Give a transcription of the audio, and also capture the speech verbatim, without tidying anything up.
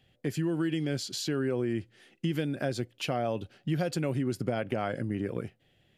If you were reading this serially, even as a child, you had to know he was the bad guy immediately.